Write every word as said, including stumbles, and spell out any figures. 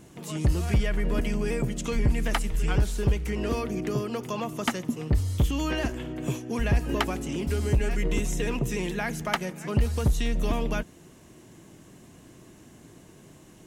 No be everybody way rich go university. I just make you know you don't know come up for setting. Too late, who like poverty? Indomie no be the same thing like spaghetti. Only for she gone but